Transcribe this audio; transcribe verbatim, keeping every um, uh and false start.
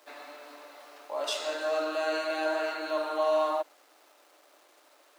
وأشهد أن لا إله إلا الله